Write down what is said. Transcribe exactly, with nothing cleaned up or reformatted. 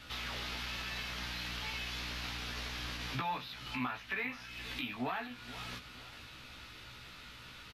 dos más tres igual